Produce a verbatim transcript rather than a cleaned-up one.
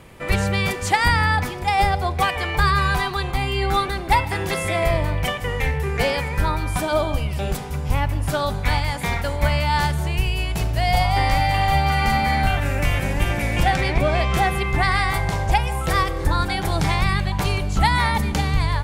Rich man child, you never walked a mile, and one day you wanted nothing to sell. They've come so easy, happened so fast, but the way I see it, you fail. Tell me, what does your pride taste like, honey? We'll have it, you tried it out.